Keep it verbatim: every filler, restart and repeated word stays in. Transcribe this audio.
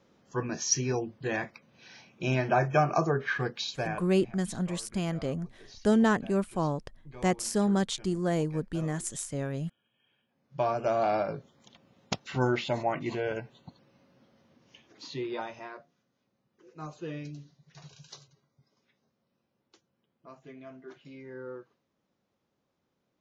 from a sealed deck. And I've done other tricks that... A great misunderstanding, though not your fault, that so much delay would be necessary. But uh, first I want you to see I have nothing, nothing under here.